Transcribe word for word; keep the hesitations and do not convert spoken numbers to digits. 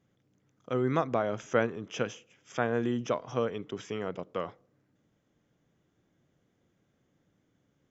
a remark by a friend in church finally jolted her into seeing a doctor